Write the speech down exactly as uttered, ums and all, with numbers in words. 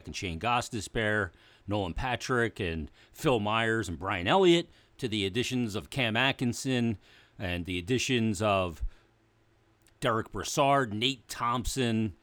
and Shane Gostisbehere, Nolan Patrick, and Phil Myers and Brian Elliott, to the additions of Cam Atkinson and the additions of Derek Brassard, Nate Thompson,